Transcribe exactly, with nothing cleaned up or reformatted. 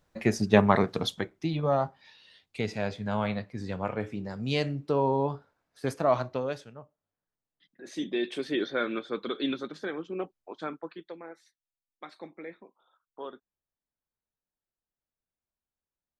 que se llama retrospectiva, que se hace una vaina que se llama refinamiento. Ustedes trabajan todo eso, ¿no? Sí, de hecho sí, o sea, nosotros y nosotros tenemos uno, o sea, un poquito más más complejo, porque